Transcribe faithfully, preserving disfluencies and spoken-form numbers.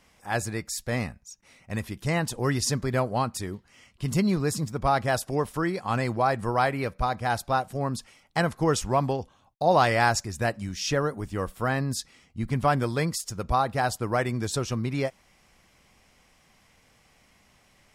as it expands. And if you can't, or you simply don't want to, continue listening to the podcast for free on a wide variety of podcast platforms and, of course, Rumble. All I ask is that you share it with your friends. You can find the links to the podcast, the writing, the social media,